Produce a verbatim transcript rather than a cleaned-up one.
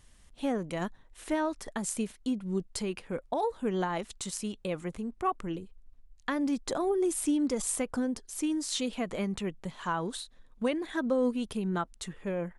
Helga felt as if it would take her all her life to see everything properly. And it only seemed a second since she had entered the house when Habogi came up to her.